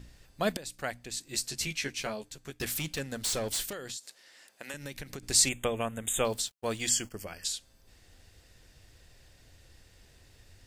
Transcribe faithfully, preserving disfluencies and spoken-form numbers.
My best practice is to teach your child to put their feet in themselves first, and then they can put the seatbelt on themselves while you supervise.